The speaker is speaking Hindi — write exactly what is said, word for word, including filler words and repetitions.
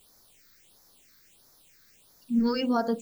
वो भी बहुत